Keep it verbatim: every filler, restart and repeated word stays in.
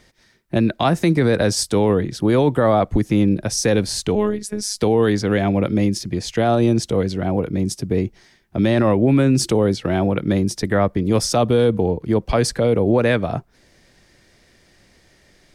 And I think of it as stories. We all grow up within a set of stories. There's stories around what it means to be Australian, stories around what it means to be a man or a woman, stories around what it means to grow up in your suburb or your postcode or whatever.